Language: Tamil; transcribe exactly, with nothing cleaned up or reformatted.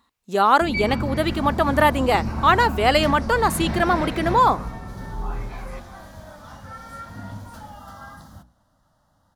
யாரும் எனக்கு உதவிக்கு மட்டும் வந்துராதீங்க. ஆனா வேலைய மட்டும் நான் சீக்கிரமா முடிக்கணுமோ?